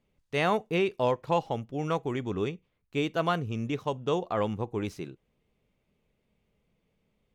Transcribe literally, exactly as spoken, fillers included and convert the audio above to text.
তেওঁ এই অৰ্থ সম্পূৰ্ণ কৰিবলৈ কেইটামান হিন্দী শব্দও আৰম্ভ কৰিছিল: